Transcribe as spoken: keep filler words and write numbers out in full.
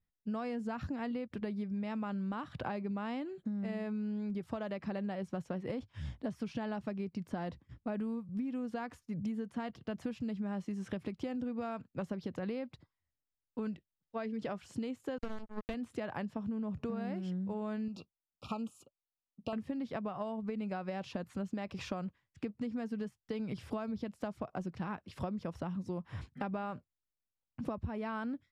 neue Sachen erlebt oder je mehr man macht allgemein, mhm. ähm, je voller der Kalender ist, was weiß ich, desto schneller vergeht die Zeit. Weil du, wie du sagst, die, diese Zeit dazwischen nicht mehr hast, dieses Reflektieren drüber, was habe ich jetzt erlebt und freue ich mich aufs Nächste, sondern du rennst ja einfach nur noch durch mhm. und kannst dann finde ich aber auch weniger wertschätzen, das merke ich schon. Es gibt nicht mehr so das Ding, ich freue mich jetzt davor, also klar, ich freue mich auf Sachen so, aber vor ein paar Jahren